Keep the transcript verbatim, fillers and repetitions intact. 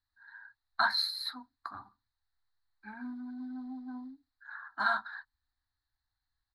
あ、そっか。うーん。あ、